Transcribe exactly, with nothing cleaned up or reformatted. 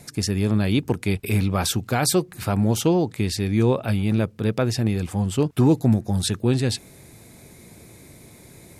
que se dieron ahí, porque el bazucazo famoso que se dio ahí en la prepa de San Ildefonso tuvo como consecuencias